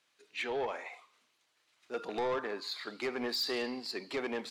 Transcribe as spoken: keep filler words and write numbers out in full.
joy that the Lord has forgiven his sins and given him